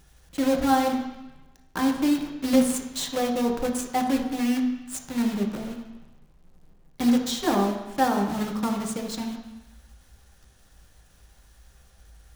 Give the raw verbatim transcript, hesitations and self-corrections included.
She replied, "I think Miss Schlegel puts everything splendidly." And a chill fell on the conversation.